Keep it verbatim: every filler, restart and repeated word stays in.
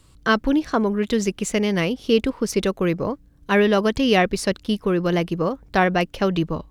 আপুনি সামগ্ৰীটো জিকিছে নে নাই সেইটো সূচিত কৰিব আৰু লগতে ইয়াৰ পিছত কি কৰিব লাগিব তাৰ ব্যাখ্যাও দিব।